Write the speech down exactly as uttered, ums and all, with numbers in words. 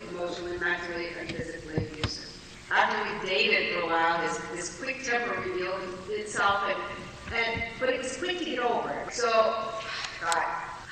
emotionally, mentally, or physically abusive. After we dated for a while, this, this quick temper revealed itself, and, and, but it was quick to get over it. So, God.